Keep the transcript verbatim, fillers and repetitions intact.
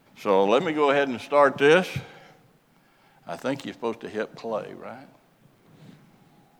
So let me go ahead and start this. I think you're supposed to hit play, right?